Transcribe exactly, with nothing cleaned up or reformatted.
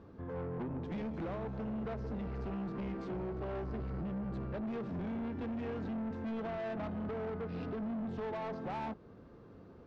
Und wir glaubten, dass nichts uns die Zuversicht nimmt, denn wir fühlten, wir sind füreinander bestimmt, so war's wahr.